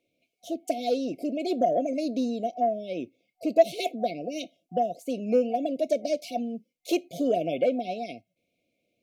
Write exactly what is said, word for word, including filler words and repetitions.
เข้าใจคือไม่ได้บอกว่ามันไม่ดีนะออยคือก็คาดหวังว่าบอกสิ่งนึงแล้วมันก็จะได้ทำคิดเผื่อหน่อยได้ไหมอ่ะ